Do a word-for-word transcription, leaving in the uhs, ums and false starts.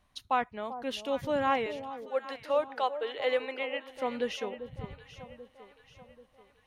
partner Christopher Ryan were the third couple eliminated from the show.